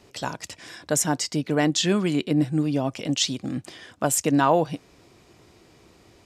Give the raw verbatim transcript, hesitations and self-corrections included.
klagt. Das hat die Grand Jury in New York entschieden. Was genau